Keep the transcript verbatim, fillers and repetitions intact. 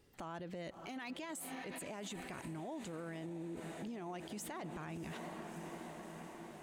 thought of it. And I guess it's as you've gotten older and, you know, like you said, buying a